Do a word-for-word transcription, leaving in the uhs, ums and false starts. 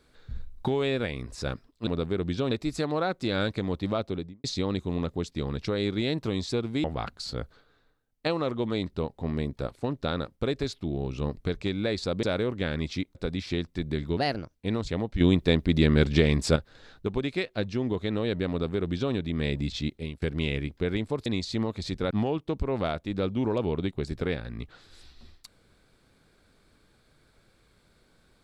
Coerenza. Abbiamo davvero bisogno. Letizia Moratti ha anche motivato le dimissioni con una questione, cioè il rientro in servizio Novax. È un argomento, commenta Fontana, pretestuoso, perché lei sa pensare organici di scelte del governo e non siamo più in tempi di emergenza. Dopodiché aggiungo che noi abbiamo davvero bisogno di medici e infermieri per rinforzarissimo che si tratta molto provati dal duro lavoro di questi tre anni.